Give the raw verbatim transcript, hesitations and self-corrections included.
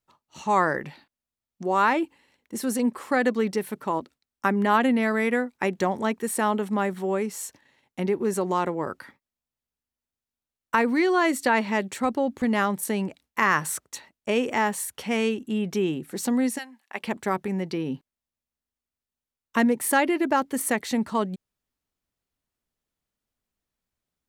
hard. Why? This was incredibly difficult. I'm not a narrator. I don't like the sound of my voice, and it was a lot of work. I realized I had trouble pronouncing asked, A S K E D. For some reason, I kept dropping the D. I'm excited about the section called